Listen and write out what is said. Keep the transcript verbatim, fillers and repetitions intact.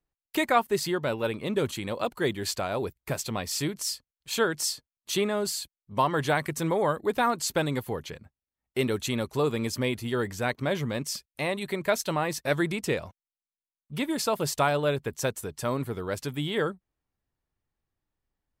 Kick off this year by letting Indochino upgrade your style with customized suits, shirts, chinos, bomber jackets, and more without spending a fortune. Indochino clothing is made to your exact measurements, and you can customize every detail. Give yourself a style edit that sets the tone for the rest of the year.